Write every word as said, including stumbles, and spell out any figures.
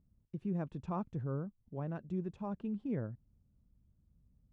If you have to talk to her, why not do the talking here?